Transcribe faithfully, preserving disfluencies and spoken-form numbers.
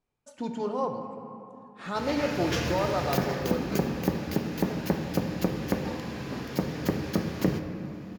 ستون‌ها بود. همه پشتکار و وفاداری